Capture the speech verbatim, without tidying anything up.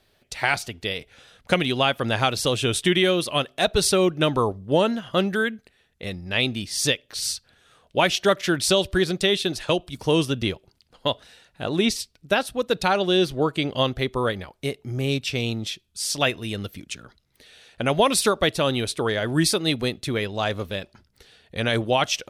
Fantastic day. I'm coming to you live from the How to Sell Show studios on episode number one hundred ninety-six. Why structured sales presentations help you close the deal. Well, at least that's what the title is working on paper right now. It may change slightly in the future. And I want to start by telling you a story. I recently went to a live event and I watched